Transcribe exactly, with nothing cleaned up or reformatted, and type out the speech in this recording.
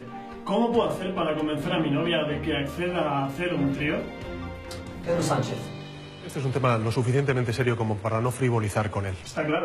¿Cómo puedo hacer para convencer a mi novia de que acceda a hacer un trío? Pedro Sánchez. Este es un tema lo suficientemente serio como para no frivolizar con él. Está claro.